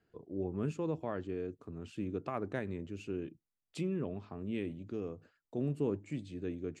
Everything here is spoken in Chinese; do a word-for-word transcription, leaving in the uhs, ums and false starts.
我们说的华尔街可能是一个大的概念，就是金融行业一个工作聚集的一个